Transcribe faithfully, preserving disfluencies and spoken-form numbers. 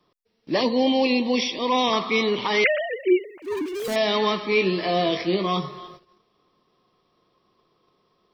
لهم البشرى في الحياة وفي الآخرة